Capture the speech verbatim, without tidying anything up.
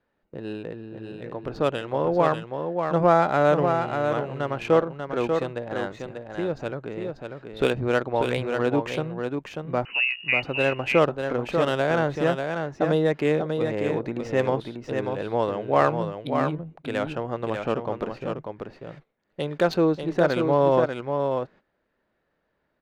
el, el, el compresor en el modo warm, el modo warm nos va a dar, un, va a dar una, una mayor una producción de ganancia, ¿sí? O sea, lo que, sí, o sea, lo que suele figurar como gain reduction, reduction va, vas a tener mayor tener reducción a la ganancia, la ganancia a medida que, a medida que eh, utilicemos, utilicemos el, el modo en warm, warm, warm y que le vayamos dando mayor compresión. compresión. En caso de utilizar, el, modo, utilizar el modo